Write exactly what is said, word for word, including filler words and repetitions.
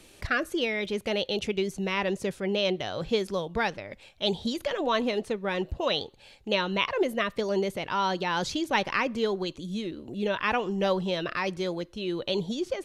Concierge is going to introduce Madam to Fernando, his little brother, and he's going to want him to run point. Now, Madam is not feeling this at all, y'all. She's like, I deal with you. You know, I don't know him. I deal with you. And he's just